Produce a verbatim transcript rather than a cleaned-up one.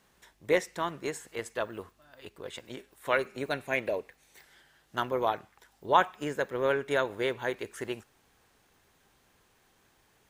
Based on this S W equation, you, for you can find out number one, what is the probability of wave height exceeding